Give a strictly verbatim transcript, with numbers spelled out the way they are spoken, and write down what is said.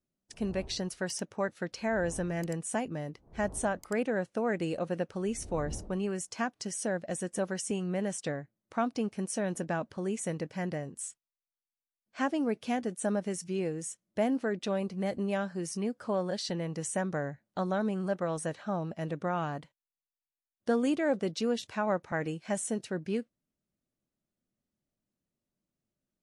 convictions for support for terrorism and incitement, had sought greater authority over the police force when he was tapped to serve as its overseeing minister, prompting concerns about police independence. Having recanted some of his views, Ben-Gvir joined Netanyahu's new coalition in December, alarming liberals at home and abroad. The leader of the Jewish Power Party has since rebuked